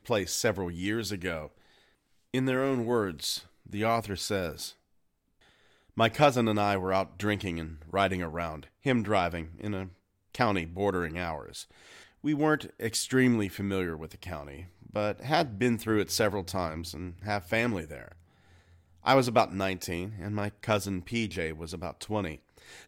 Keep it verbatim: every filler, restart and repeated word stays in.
place several years ago. In their own words, the author says, "My cousin and I were out drinking and riding around, him driving, in a county bordering ours. We weren't extremely familiar with the county, but had been through it several times and have family there. I was about nineteen, and my cousin P J was about twenty.